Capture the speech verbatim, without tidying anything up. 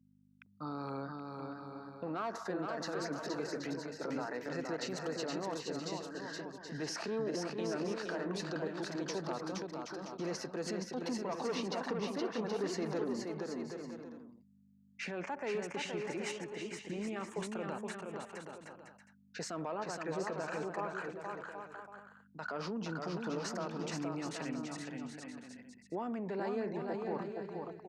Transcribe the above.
Uh, un alt fel în care trebuie să trebuie să prin răbdare. Versetele cincisprezece la nouăsprezece descriu un inamic care nu se dă bătut niciodată. El este prezent tot timpul acolo și încearcă diferite metode să-i dărâme. Și realitatea este și trist, Nehemia a fost trădat. Și Sanbalat a crezut că dacă îl fac, dacă ajunge în punctul ăsta, atunci Nehemia o să renunțe. Oameni de la el, din popor,